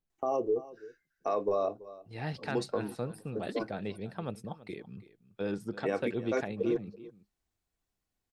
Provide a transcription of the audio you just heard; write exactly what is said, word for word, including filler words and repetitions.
habe. Aber Ja, ich kann, muss man, ansonsten weiß ich gar nicht, wen kann man es noch geben? Also, du kannst ja, halt wie irgendwie gesagt, keinen geben.